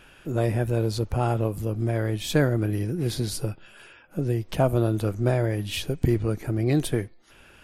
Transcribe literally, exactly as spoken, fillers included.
They have that as a part of the marriage ceremony, that this is the, the covenant of marriage that people are coming into.